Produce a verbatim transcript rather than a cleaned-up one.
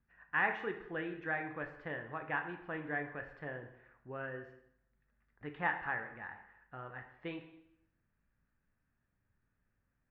I actually played Dragon Quest X. What got me playing Dragon Quest X was the cat pirate guy. Um, I think